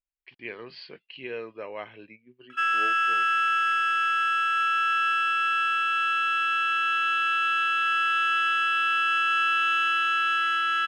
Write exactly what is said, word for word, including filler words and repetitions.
Criança que anda ao ar livre no outono.